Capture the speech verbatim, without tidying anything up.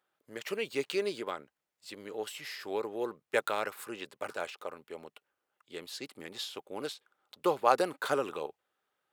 مےٚ چھنہٕ یقینٕی یوان ز مےٚ اوس یہ شور وول بیکار فرٛج برداشت کرن پیومت ییٚمہ سۭتۍ میٲنس سکونس دۄہ وادن خلل گوٚو۔